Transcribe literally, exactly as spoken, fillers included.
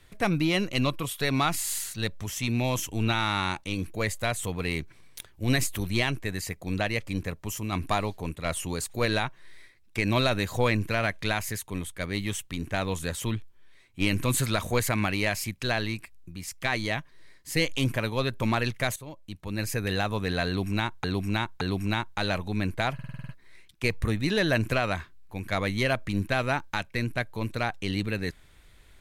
También en otros temas le pusimos una encuesta sobre una estudiante de secundaria que interpuso un amparo contra su escuela, que no la dejó entrar a clases con los cabellos pintados de azul. Y entonces la jueza María Citlali Vizcaya se encargó de tomar el caso y ponerse del lado de la alumna, alumna, alumna al argumentar que prohibirle la entrada con cabellera pintada atenta contra el libre de